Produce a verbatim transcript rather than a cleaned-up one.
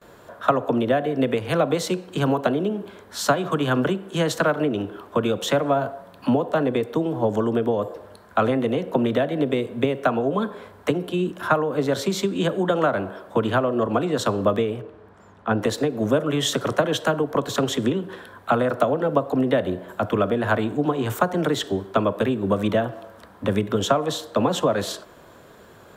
Halo comunidade, nebe hela basic iha mota nining, sai hodi hamrik iha estrar nining, hodi observa mota nebe tung ho volume bot. Além de comunidade nebe be tama uma, tenki halo exercício iha udang laran, hodi halo normalização babe. Antes ne governo e secretário Estado Proteção Civil alerta ona ba comunidade, atu label hari uma iha fatin risco, tambah perigo ba vida. David Gonçalves, Tomás Suarez.